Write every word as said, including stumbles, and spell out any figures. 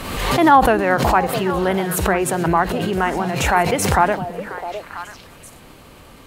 And although there are quite a few linen sprays on the market, you might want to try this product.